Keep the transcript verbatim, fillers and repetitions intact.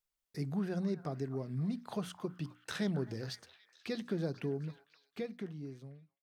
est gouverné par des lois microscopiques très modestes, quelques atomes, quelques liaisons.